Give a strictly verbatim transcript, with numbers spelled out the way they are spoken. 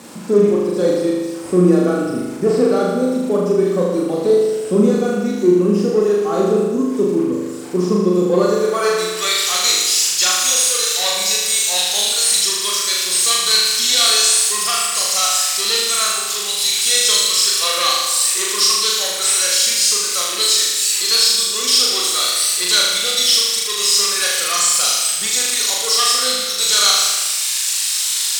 তৈরি করতে চাইছে সোনিয়া গান্ধী। দেশের রাজনৈতিক পর্যবেক্ষকদের মতে সোনিয়া গান্ধীর এই নৈশভোজের আয়োজন গুরুত্বপূর্ণ। প্রসঙ্গত বলা যেতে পারে দিন কয়েক আগে জাতীয় স্তরে অবিজেপি অকংগ্রেসী জোট গঠনের প্রস্তাব দেন টিআরএস প্রধান তথা তেলেঙ্গানার মুখ্যমন্ত্রী কে চন্দ্রশেখর রাও। এ প্রসঙ্গে কংগ্রেসের এক শীর্ষ নেতা বলেছেন, এটা শুধু নৈশভোজ নয়, এটা বিরোধী শক্তি প্রদর্শনের একটা রাস্তা। বিজেপির অপশাসনের বিরুদ্ধে যারা